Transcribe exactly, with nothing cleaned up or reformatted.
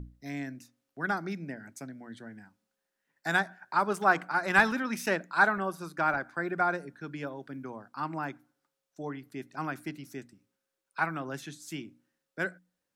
And we're not meeting there on Sunday mornings right now. And I, I was like, I, and I literally said, I don't know if this is God. I prayed about it. It could be an open door. I'm like forty, fifty. I'm like fifty, fifty. I don't know. Let's just see. Better.